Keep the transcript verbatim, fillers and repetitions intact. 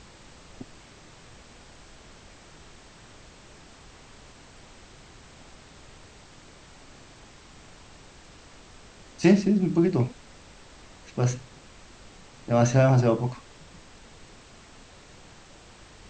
Sí, sí, es muy poquito. Es bas- demasiado, demasiado poco.